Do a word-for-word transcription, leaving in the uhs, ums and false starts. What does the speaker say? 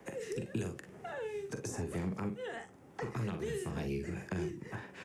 Look, Sophie, I'm, I'm, I'm not going to fire you. Um,